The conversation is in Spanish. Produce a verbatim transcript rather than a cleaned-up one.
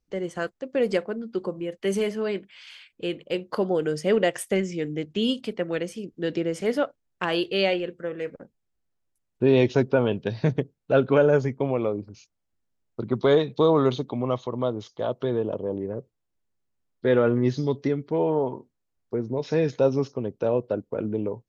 Interesante, pero ya cuando tú conviertes eso en, en, en como, no sé, una extensión de ti, que te mueres y no tienes eso, ahí he ahí el problema. Sí, exactamente. Tal cual así como lo dices. Porque puede, puede volverse como una forma de escape de la realidad, pero al mismo tiempo, pues no sé, estás desconectado tal cual de lo,